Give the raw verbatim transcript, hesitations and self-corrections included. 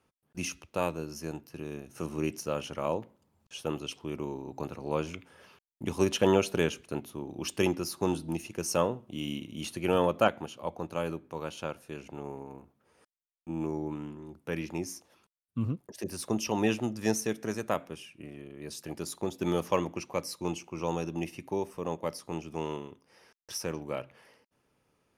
disputadas entre favoritos à geral. Estamos a excluir o contrarrelógio. E o Roglic ganhou os três, portanto, os trinta segundos de bonificação, e, e isto aqui não é um ataque, mas ao contrário do que Pogačar fez no, no Paris-Nice, uhum. os trinta segundos são mesmo de vencer três etapas. E esses trinta segundos, da mesma forma que os quatro segundos que o João Almeida bonificou, foram quatro segundos de um terceiro lugar.